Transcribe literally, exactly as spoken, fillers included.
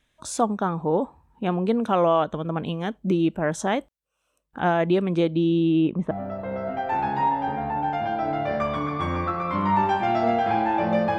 Song Kang-ho, yang mungkin kalau teman-teman ingat di Parasite, uh, dia menjadi misal